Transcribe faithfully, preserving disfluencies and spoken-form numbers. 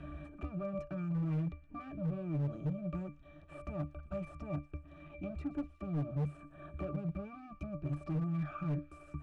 They went only, not vainly, but step by step, into the things that were buried deepest in their hearts.